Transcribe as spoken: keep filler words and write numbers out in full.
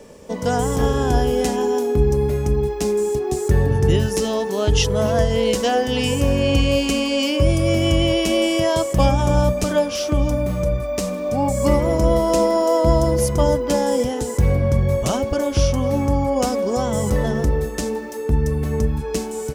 В безоблачной дали я попрошу у Господа, я попрошу о главном.